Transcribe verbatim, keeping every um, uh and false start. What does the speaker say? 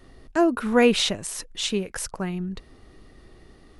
"Oh, gracious!" she exclaimed.